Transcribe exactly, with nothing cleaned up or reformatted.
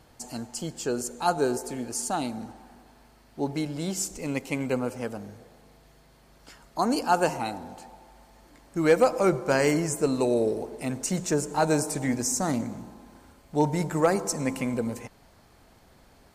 and teaches others to do the same will be least in the kingdom of heaven. On the other hand, whoever obeys the law and teaches others to do the same will be great in the kingdom of heaven.